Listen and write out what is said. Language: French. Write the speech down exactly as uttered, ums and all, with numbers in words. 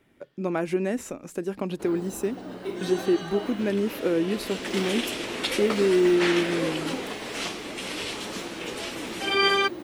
dans ma jeunesse, c'est-à-dire quand j'étais au lycée, j'ai fait beaucoup de manifs euh, Youth for Climate et des...